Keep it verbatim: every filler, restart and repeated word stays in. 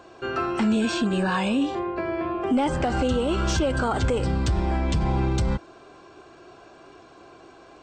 အမြဲရှိနေပါတယ် Nescafe ရဲ့ Share ကောအသစ်